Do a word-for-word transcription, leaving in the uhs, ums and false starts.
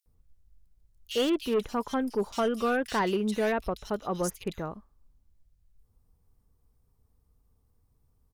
এই তীৰ্থখন কুশলগড় কালিঞ্জৰা পথত অৱস্থিত।